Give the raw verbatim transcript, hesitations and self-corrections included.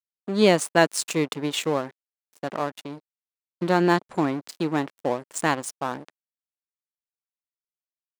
"Yes, that's true, to be sure," said Archie, and on that point he went forth satisfied.